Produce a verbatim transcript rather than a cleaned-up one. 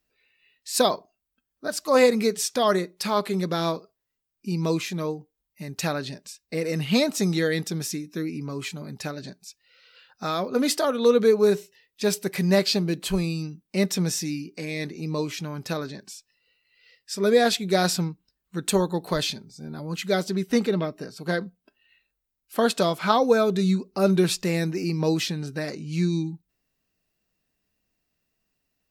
So let's go ahead and get started talking about emotional intelligence and enhancing your intimacy through emotional intelligence. Uh, let me start a little bit with just the connection between intimacy and emotional intelligence. So let me ask you guys some rhetorical questions, and I want you guys to be thinking about this, okay? First off, how well do you understand the emotions that you